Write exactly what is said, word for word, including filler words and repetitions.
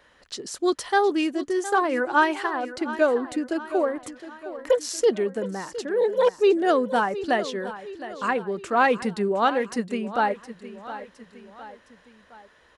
Just will tell thee the desire I have to go to the court. Consider the matter, and let me know thy pleasure. I will try to do honor to thee by...